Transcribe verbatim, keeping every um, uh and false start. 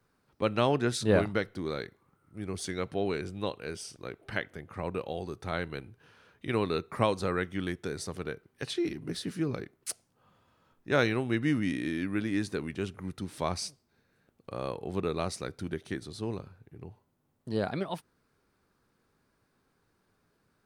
But now just yeah. going back to like, you know, Singapore, where it's not as like packed and crowded all the time, and you know the crowds are regulated and stuff like that. Actually, it makes you feel like, yeah, you know, maybe we it really is that we just grew too fast uh, over the last like two decades or so, lah. You know. Yeah, I mean, of